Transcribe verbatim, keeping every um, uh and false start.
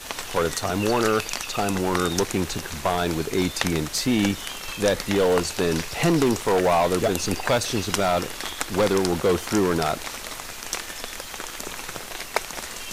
part of Time Warner. Time Warner looking to combine with A T and T. That deal has been pending for a while. There have yep. been some questions about whether it will go through or not.